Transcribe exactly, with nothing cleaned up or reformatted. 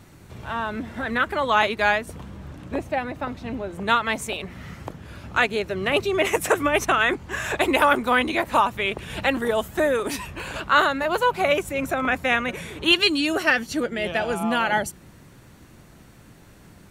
Um, I'm not gonna lie, you guys, this family function was not my scene. I gave them ninety minutes of my time, and now I'm going to get coffee and real food. Um, it was okay seeing some of my family. Even you have to admit yeah. that was not our